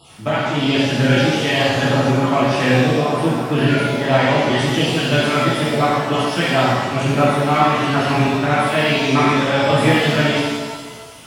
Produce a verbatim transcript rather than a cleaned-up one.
Brak mi jest wyraziście zaprezentować osób, którzy wspierają. Jeśli cieszę, że tradycja dostrzega naszą racjonalność i naszą pracę i mamy odzwierciedlenie